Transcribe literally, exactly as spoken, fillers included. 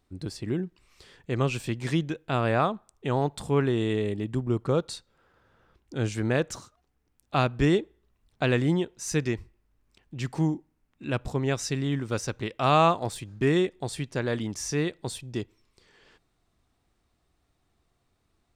de cellules, et ben je fais grid area, et entre les, les doubles cotes, euh, je vais mettre A B à la ligne C D. Du coup, la première cellule va s'appeler A, ensuite B, ensuite à la ligne C, ensuite D.